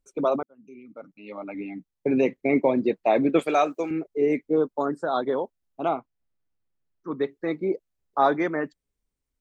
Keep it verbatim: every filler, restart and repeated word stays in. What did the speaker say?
उसके बाद में कंटिन्यू करते हैं ये वाला गेम, फिर देखते हैं कौन जीतता है। अभी तो फिलहाल तुम एक पॉइंट से आगे हो, है ना, तो देखते हैं कि आगे मैच